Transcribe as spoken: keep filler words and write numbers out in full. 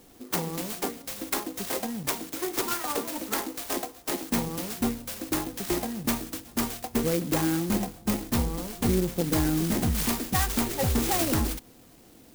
Great gown, beautiful gown.